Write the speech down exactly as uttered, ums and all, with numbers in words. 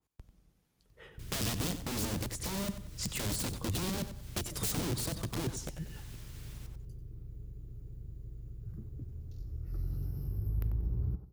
Paris est une zone textile située au centre-ville et est transformée en centre commercial.